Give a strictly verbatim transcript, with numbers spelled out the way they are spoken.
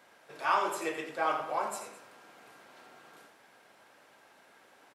The balancing of it, the bound wanting.